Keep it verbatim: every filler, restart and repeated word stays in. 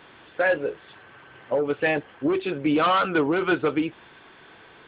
says this. Over saying, which is beyond the rivers of Ethiopia.